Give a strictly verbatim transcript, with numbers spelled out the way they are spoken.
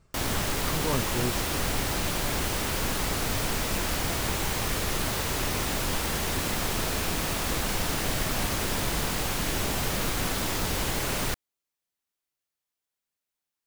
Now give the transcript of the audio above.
I'm going crazy.